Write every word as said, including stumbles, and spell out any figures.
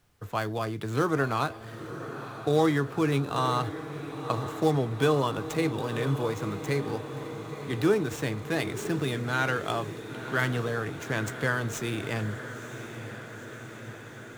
verify why you deserve it or not, or you're putting uh, a formal bill on the table, an invoice on the table, you're doing the same thing. It's simply a matter of granularity, transparency, and